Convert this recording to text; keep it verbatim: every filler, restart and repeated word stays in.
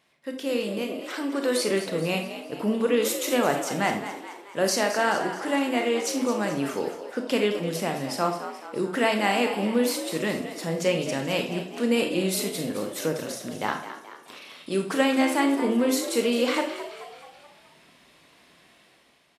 흑해에 있는 항구 도시를 통해 곡물을 수출해왔지만 러시아가 우크라이나를 침공한 이후 흑해를 봉쇄하면서 우크라이나의 곡물 수출은 전쟁 이전의 육분의 일 수준으로 줄어들었습니다. 이 우크라이나산 곡물 수출이 합